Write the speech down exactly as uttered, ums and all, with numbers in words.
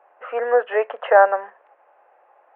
Фильмы с Джеки Чаном.